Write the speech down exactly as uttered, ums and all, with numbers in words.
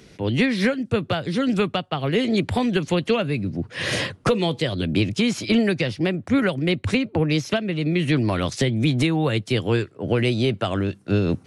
répondu « Je ne peux pas, je ne veux pas parler ni prendre de photos avec vous ». Commentaire de Bilkis, ils ne cachent même plus leur mépris pour l'islam et les musulmans. Alors cette vidéo a été re relayée par le euh,